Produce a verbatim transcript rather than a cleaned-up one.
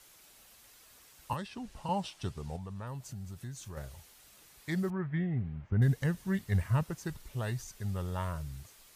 I shall pasture them on the mountains of Israel, in the ravines and in every inhabited place in the land.